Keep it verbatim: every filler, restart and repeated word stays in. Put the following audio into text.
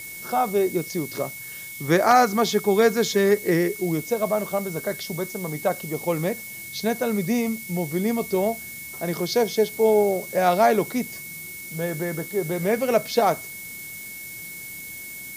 אותך ויוציא אותך. ואז מה שקורה זה שהוא יוצא רבן יוחנן בן זכאי כשהוא בעצם במיטה כביכול מת. שני תלמידים מובילים אותו. אני חושב שיש פה הערה אלוקית מעבר לפשט.